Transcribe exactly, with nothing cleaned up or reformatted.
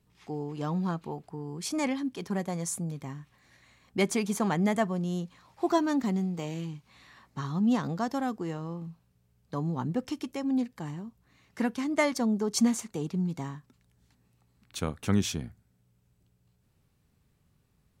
먹고 영화 보고 시내를 함께 돌아다녔습니다. 며칠 계속 만나다 보니 호감은 가는데 마음이 안 가더라고요. 너무 완벽했기 때문일까요? 그렇게 한 달 정도 지났을 때 일입니다. 저 경희 씨.